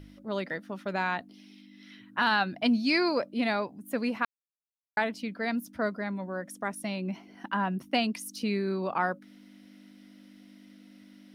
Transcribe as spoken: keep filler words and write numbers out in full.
really grateful for that. Um, and you, you know, so we have Gratitude Grams program where we're expressing um, thanks to our